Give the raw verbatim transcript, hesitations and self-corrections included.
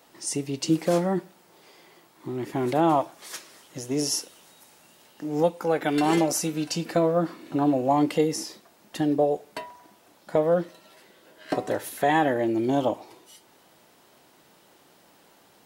C V T cover. What I found out is these look like a normal C V T cover, normal long case ten bolt cover, but they're fatter in the middle.